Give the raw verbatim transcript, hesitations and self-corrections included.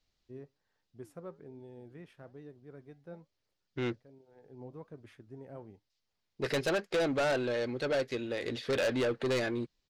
ايه، بسبب ان ليه شعبية كبيرة جدا. إمم. فكان الموضوع كان بيشدني قوي. ده كان سنة كام بقى ال متابعة ال الفرقة دي أو كده يعني؟